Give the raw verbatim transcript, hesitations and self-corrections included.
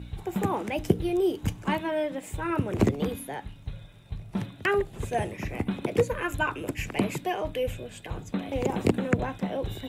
before, make it unique. I've added a farm underneath it. Now furnish it. It doesn't have that much space, but it'll do for a starter base. Okay, that's going to work it out for